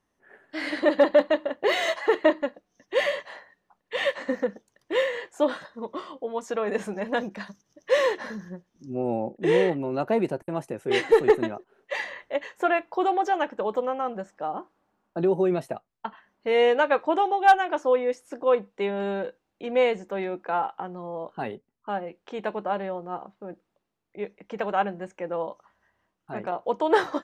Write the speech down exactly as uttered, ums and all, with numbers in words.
そう、面白いですね、なんか。もう、もう、もう中指立てましたよ、そい、そいつには。え、それ子供じゃなくて大人なんですか？あ、両方いました。あ、へえ、なんか子供がなんかそういうしつこいっていうイメージというか、あの、はい。はい、聞いたことあるようなふう、聞いたことあるんですけど、なんはい。か大人は